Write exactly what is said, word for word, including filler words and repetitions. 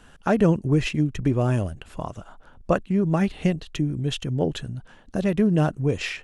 I don't wish you to be violent, father, but you might hint to Mister Moulton that I do not wish